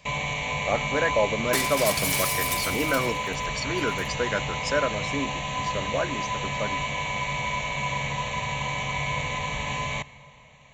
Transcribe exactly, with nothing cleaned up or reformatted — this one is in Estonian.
Rakvere kaubamärgiga vakuumpakendis on imehulkesteks viiludeks lõigatud Serrano süüdik, mis on valmistatud valmis.